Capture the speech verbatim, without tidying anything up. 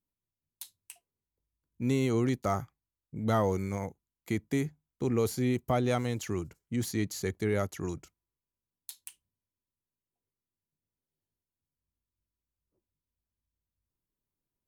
ní oríta gba ọ̀nà kété tó lọ sí Parliament Road, U C H Secretariat Road.